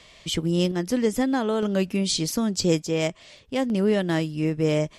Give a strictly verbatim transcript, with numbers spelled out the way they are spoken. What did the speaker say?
属于俺这里在那老人个军事送姐姐，要纽约那预备